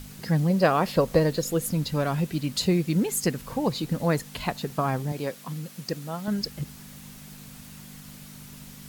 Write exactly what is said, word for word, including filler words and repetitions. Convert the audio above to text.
And Linda, I felt better just listening to it. I hope you did too. If you missed it, of course, you can always catch it via radio on demand.